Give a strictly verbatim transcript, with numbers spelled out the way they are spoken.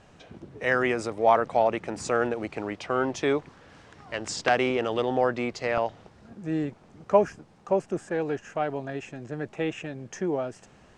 areas of water quality concern that we can return to and study in a little more detail? The coast, Coastal Salish Tribal Nations' invitation to us